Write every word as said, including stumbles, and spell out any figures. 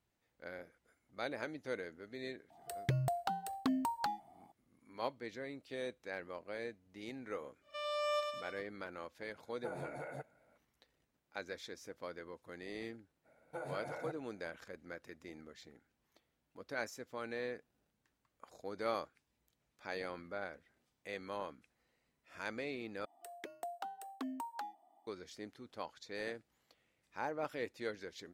بله همینطوره. ببینید ما به جای اینکه در واقع دین رو برای منافع خودمون ازش استفاده بکنیم، باید خودمون در خدمت دین باشیم. متاسفانه خدا، پیامبر، امام، همه اینا گذاشتیم تو تاقچه. هر وقت احتیاج داشتیم